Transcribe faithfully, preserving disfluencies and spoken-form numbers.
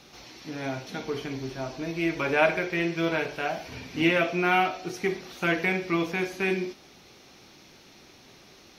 अच्छा क्वेश्चन पूछा आपने कि बाजार का तेल जो रहता है ये अपना उसके सर्टेन प्रोसेस से